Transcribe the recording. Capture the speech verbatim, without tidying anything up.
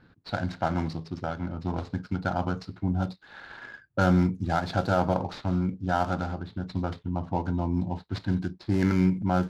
zur Entspannung sozusagen, also was nichts mit der Arbeit zu tun hat. Ähm, ja, ich hatte aber auch schon Jahre, da habe ich mir zum Beispiel mal vorgenommen, auf bestimmte Themen mal